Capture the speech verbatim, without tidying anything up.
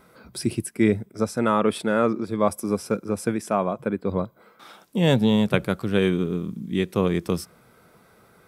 psychicky zase náročné a že vás to zase, zase vysává tady tohle? Nie, nie, tak akože je to, je to